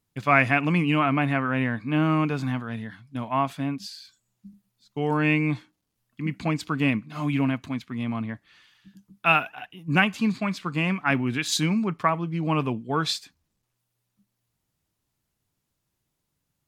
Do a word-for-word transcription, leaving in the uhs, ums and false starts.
If I had, let me, you know, I might have it right here. No, it doesn't have it right here. No, offense, scoring. Give me points per game. No, you don't have points per game on here. Uh, nineteen points per game, I would assume, would probably be one of the worst